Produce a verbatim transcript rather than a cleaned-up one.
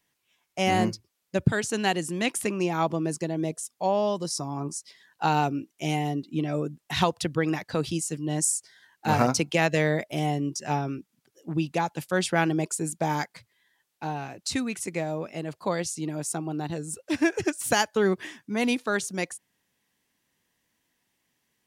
And mm-hmm. the person that is mixing the album is going to mix all the songs um, and, you know, help to bring that cohesiveness uh, uh-huh. together. And um, we got the first round of mixes back uh, two weeks ago. And of course, you know, as someone that has sat through many first mix